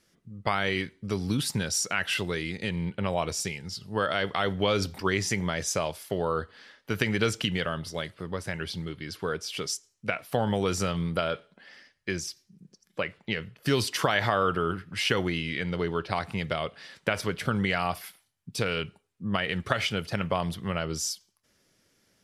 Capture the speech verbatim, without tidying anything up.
by the looseness actually in, in a lot of scenes where I, I was bracing myself for the thing that does keep me at arm's length with Wes Anderson movies, where it's just that formalism that is like, you know, feels try hard or showy in the way we're talking about. That's what turned me off to my impression of Tenenbaums when I was